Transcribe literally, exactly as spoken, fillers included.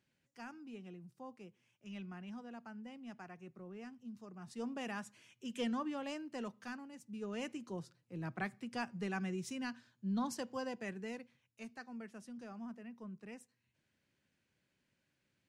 cambien el enfoque en el manejo de la pandemia para que provean información veraz y que no violente los cánones bioéticos en la práctica de la medicina. No se puede perder esta conversación que vamos a tener con tres